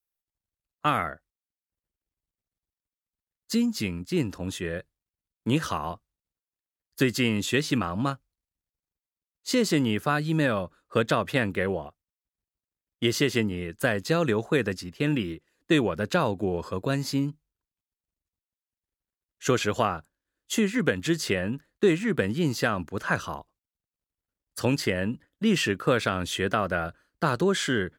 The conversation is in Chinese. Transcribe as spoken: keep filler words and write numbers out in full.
二，金景进同学，你好，最近学习忙吗？谢谢你发 email 和照片给我，也谢谢你在交流会的几天里对我的照顾和关心。说实话，去日本之前对日本印象不太好。从前历史课上学到的大多是